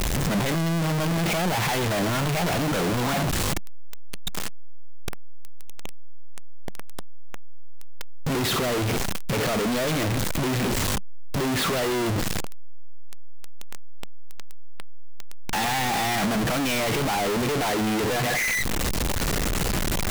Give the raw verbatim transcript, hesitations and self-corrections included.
mình thấy nó, nó, nó khá là hay và nó khá là ấn tượng luôn á. B-Sway, để coi để nhớ nha. B-Sway. À à mình có nghe cái bài cái bài gì vậy ta?